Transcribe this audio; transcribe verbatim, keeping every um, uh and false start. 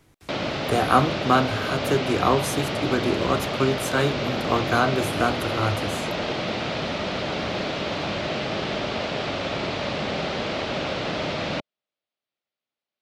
Der Amtmann hatte die Aufsicht über die Ortspolizei und Organ des Landrates.